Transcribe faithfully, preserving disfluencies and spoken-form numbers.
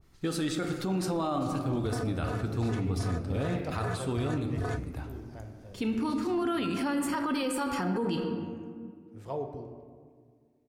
이어서 이 시각 교통 상황 살펴보겠습니다. 교통정보센터의 박소영 리포터입니다. 김포 풍무로 유현 사거리에서 당곡이